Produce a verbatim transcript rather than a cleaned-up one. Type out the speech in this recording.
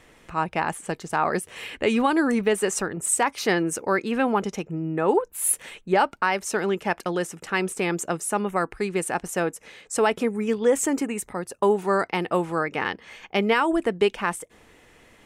podcasts such as ours, that you want to revisit certain sections or even want to take notes. Yep, I've certainly kept a list of timestamps of some of our previous episodes so I can re-listen to these parts over and over again. And now with the Big Cast